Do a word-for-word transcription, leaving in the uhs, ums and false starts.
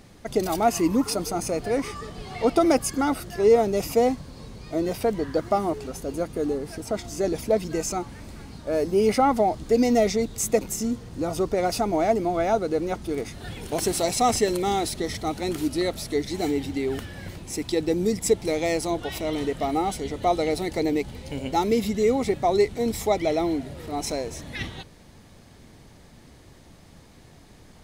OK, normal, c'est nous qui sommes censés être riches. Automatiquement, vous créez un effet, un effet de, de pente. C'est-à-dire que, c'est ça que je disais, le fleuve, il descend. Euh, les gens vont déménager petit à petit leurs opérations à Montréal et Montréal va devenir plus riche. Bon, c'est ça. Essentiellement, ce que je suis en train de vous dire puis ce que je dis dans mes vidéos, c'est qu'il y a de multiples raisons pour faire l'indépendance et je parle de raisons économiques. Mm-hmm. Dans mes vidéos, j'ai parlé une fois de la langue française.